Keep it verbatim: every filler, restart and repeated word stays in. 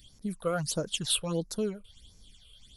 You've grown such a swell too.